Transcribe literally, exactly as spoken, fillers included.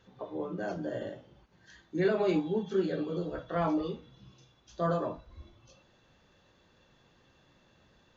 அப்போ வந்து அந்த இளமை ஊற்று என்பது வற்றாமல் தொடரும்.